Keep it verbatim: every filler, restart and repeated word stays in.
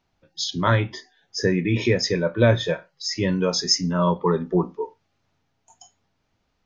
Smythe se dirige hacia la playa, siendo asesinado por el pulpo.